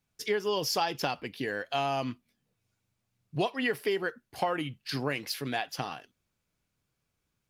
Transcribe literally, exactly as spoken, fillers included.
here's a little side topic here. Um, what were your favorite party drinks from that time?